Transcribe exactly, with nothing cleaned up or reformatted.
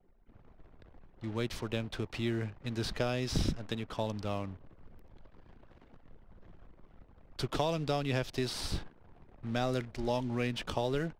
You wait for them to appear in the skies and then you call them down. To call them down you have this Mallard long range caller.